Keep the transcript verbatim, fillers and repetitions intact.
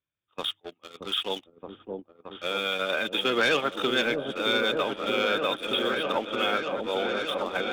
Gazprom, Rusland. Rusland. Uh, dus we hebben heel hard gewerkt, uh, de, uh, de adviseurs, de ambtenaren, de